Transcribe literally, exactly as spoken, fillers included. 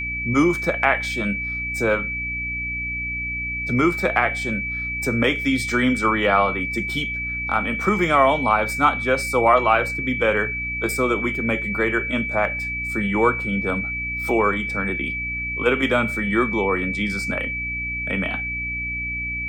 move to action to to move to action to make these dreams a reality, to keep um, improving our own lives, not just so our lives can be better, but so that we can make a greater impact for your kingdom for eternity. Let it be done for your glory in Jesus' name. Amen.